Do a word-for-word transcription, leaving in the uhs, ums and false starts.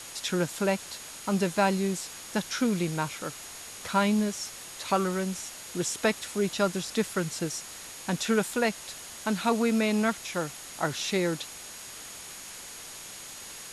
to reflect on the values that truly matter: kindness, tolerance, respect for each other's differences, and to reflect on how we may nurture our shared